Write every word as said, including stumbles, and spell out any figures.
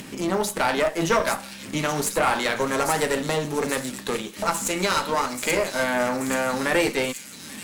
in Australia e gioca in Australia con la maglia del Melbourne Victory. Ha segnato anche eh, un, una rete